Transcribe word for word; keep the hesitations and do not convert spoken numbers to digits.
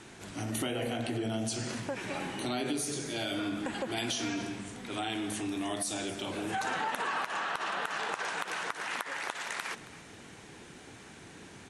I'm afraid I can't give you an answer. Can I just um, mention that I'm from the north side of Dublin?